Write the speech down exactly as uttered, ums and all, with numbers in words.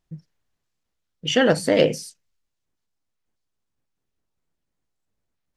Yo lo sé eso.